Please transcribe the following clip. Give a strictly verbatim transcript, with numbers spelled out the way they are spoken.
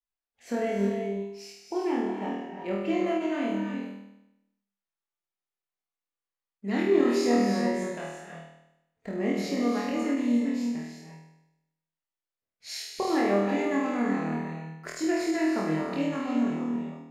それに、尻尾なんか余計なものよ。何をおっしゃるのですかとムンシも負けずに言いました。尻尾が余計なものなら、くちばしなんかも余計なものよ。